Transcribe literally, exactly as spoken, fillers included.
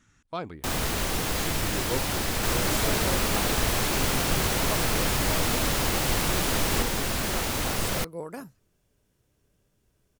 Finally, så går det.